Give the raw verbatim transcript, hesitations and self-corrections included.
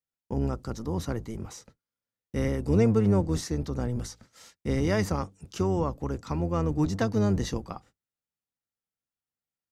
音楽活動をされています。えー、ごねんぶりのご出演となります。えー、八重さん、今日はこれ鴨川のご自宅なんでしょうか？